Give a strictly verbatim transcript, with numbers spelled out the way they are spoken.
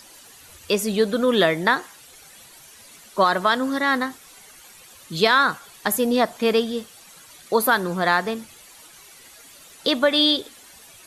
इस युद्ध नूं लड़ना, कौरवां नूं हराना, या असीं निहत्थे रहीए, वो सानूं हरा देण। ये बड़ी